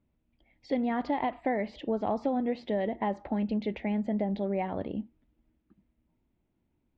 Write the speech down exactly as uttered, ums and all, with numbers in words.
Sunyata at first was also understood as pointing to transcendental reality.